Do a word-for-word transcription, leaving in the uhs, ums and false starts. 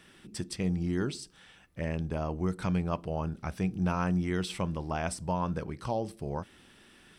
to ten years. And uh, we're coming up on, I think, nine years from the last bond that we called for.